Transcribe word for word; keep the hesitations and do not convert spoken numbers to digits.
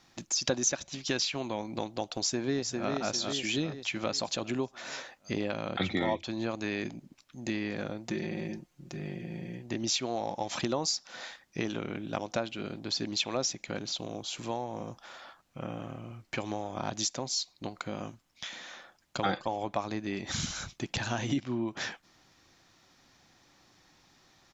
si tu as des certifications dans, dans, dans ton C V, C V à, à C V, ce sujet, C V, tu vas sortir du lot et euh, okay. tu pourras obtenir des, des, euh, des, des, des missions en, en freelance. Et le, l'avantage de, de ces missions-là, c'est qu'elles sont souvent euh, euh, purement à distance. Donc, euh, quand, ouais. quand on reparlait des, des Caraïbes ou